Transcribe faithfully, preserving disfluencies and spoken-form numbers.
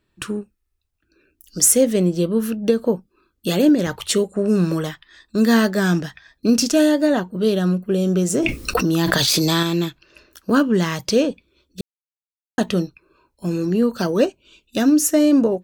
tu. Museveni gye buvuddeko yalemera ku ky'okuwummula ng'agamba nti tayagala kubeera mukulembeze ku myaka kinaana. Wabula ate katono omumyuka we yamusemba